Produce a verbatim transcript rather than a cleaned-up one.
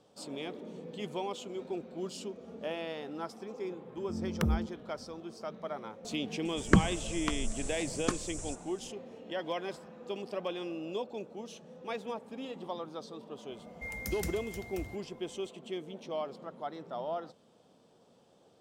que vão assumir o concurso é, nas trinta e duas regionais de educação do estado do Paraná. Sim, tínhamos mais de, de dez anos sem concurso e agora nós estamos trabalhando no concurso, mas numa tríade de valorização dos professores. Dobramos o concurso de pessoas que tinham vinte horas para quarenta horas.